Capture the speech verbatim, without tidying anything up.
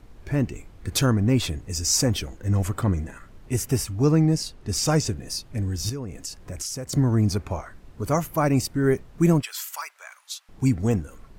Pending, determination is essential in overcoming them. It's this willingness, decisiveness, and resilience that sets Marines apart. With our fighting spirit, we don't just fight battles, we win them.